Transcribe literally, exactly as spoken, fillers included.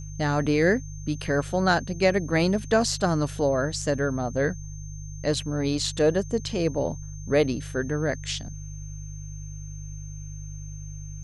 "Now, dear, be careful not to get a grain of dust on the floor," said her mother, as Marie stood at the table ready for direction.